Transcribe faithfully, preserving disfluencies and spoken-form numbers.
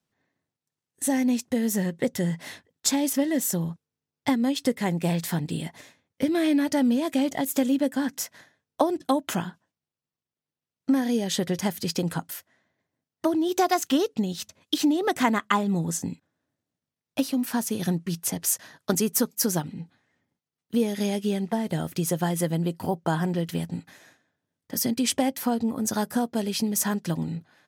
»Sei nicht böse, bitte. Chase will es so. Er möchte kein Geld von dir. Immerhin hat er mehr Geld als der liebe Gott. Und Oprah.« Maria schüttelt heftig den Kopf. »Bonita, das geht nicht. Ich nehme keine Almosen.« Ich umfasse ihren Bizeps und sie zuckt zusammen. Wir reagieren beide auf diese Weise, wenn wir grob behandelt werden. Das sind die Spätfolgen unserer körperlichen Misshandlungen.